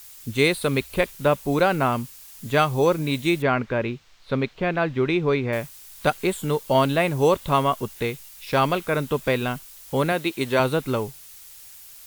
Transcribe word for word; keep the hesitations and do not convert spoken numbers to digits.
ਜੇ ਸਮੀਖਿਅਕ ਦਾ ਪੂਰਾ ਨਾਮ ਜਾਂ ਹੋਰ ਨਿੱਜੀ ਜਾਣਕਾਰੀ ਸਮੀਖਿਆ ਨਾਲ ਜੁੜੀ ਹੋਈ ਹੈ, ਤਾਂ ਇਸ ਨੂੰ ਔਨਲਾਈਨ ਹੋਰ ਥਾਵਾਂ ਉੱਤੇ ਸ਼ਾਮਲ ਕਰਨ ਤੋਂ ਪਹਿਲਾਂ ਉਹਨਾਂ ਦੀ ਇਜਾਜ਼ਤ ਲਓ।